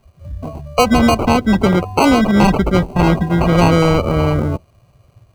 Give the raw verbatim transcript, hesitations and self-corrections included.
Op het moment gaat natuurlijk alle informatie terugkrijgen die ze wel uh,